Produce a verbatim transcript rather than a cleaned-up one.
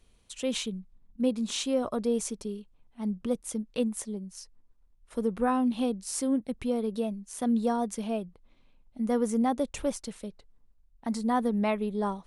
Demonstration made in sheer audacity and blithesome insolence, for the brown head soon appeared again some yards ahead, and there was another twist of it, and another merry laugh.